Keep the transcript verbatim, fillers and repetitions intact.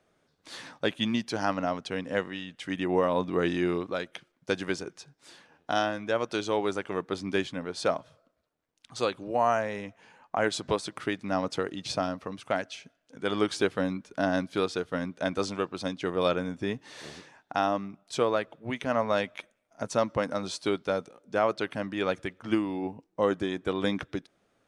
Like you need to have an avatar in every three D world where you like that you visit, and the avatar is always like a representation of yourself. So like, why are you supposed to create an avatar each time from scratch that it looks different and feels different and doesn't represent your real identity? Mm-hmm. um, so like we kind of like at some point understood that the avatar can be like the glue or the the link between